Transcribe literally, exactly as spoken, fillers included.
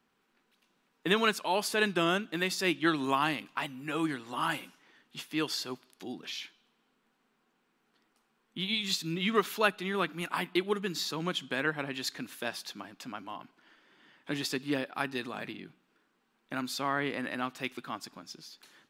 And then when it's all said and done, and they say, you're lying, I know you're lying, you feel so foolish. You, you just, you reflect and you're like, man, I, it would have been so much better had I just confessed to my, to my mom. I just said, yeah, I did lie to you. And I'm sorry, and, and I'll take the consequences.